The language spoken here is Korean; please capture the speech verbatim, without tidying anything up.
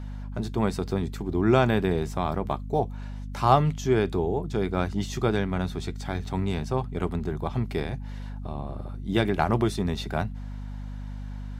한 주 동안 있었던 유튜브 논란에 대해서 알아봤고 다음 주에도 저희가 이슈가 될 만한 소식 잘 정리해서 여러분들과 함께 어, 이야기를 나눠볼 수 있는 시간